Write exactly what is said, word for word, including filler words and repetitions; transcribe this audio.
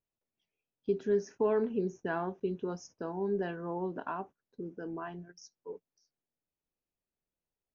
He transformed himself into a stone that rolled up to the miner's foot.